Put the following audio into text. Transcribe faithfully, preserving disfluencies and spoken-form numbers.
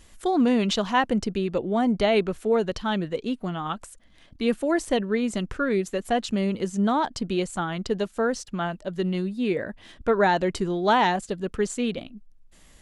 full moon shall happen to be but one day before the time of the equinox, the aforesaid reason proves that such moon is not to be assigned to the first month of the new year, but rather to the last of the preceding.